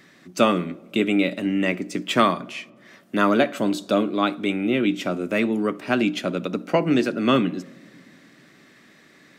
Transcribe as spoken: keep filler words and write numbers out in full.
dome, giving it a negative charge. Now, electrons don't like being near each other. They will repel each other. But the problem is at the moment is